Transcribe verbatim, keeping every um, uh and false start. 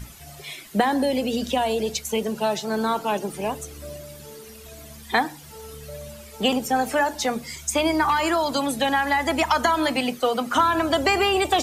Ben böyle bir hikayeyle çıksaydım karşına ne yapardın Fırat? Ha? Gelip sana Fırat'cığım seninle ayrı olduğumuz dönemlerde bir adamla birlikte oldum. Karnımda bebeğini taşıdım.